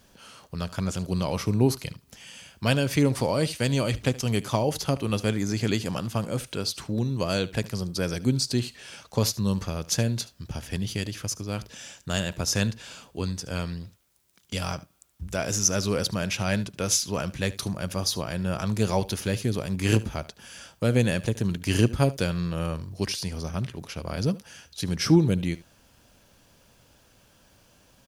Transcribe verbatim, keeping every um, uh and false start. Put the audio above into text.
Und dann kann das im Grunde auch schon losgehen. Meine Empfehlung für euch, wenn ihr euch Plektren gekauft habt, und das werdet ihr sicherlich am Anfang öfters tun, weil Plektren sind sehr, sehr günstig, kosten nur ein paar Cent, ein paar Pfennige hätte ich fast gesagt, nein, ein paar Cent. Und ähm, ja, da ist es also erstmal entscheidend, dass so ein Plektrum einfach so eine angeraute Fläche, so einen Grip hat. Weil wenn ihr ein Plektrum mit Grip hat, dann äh, rutscht es nicht aus der Hand, logischerweise. Das ist wie mit Schuhen, wenn die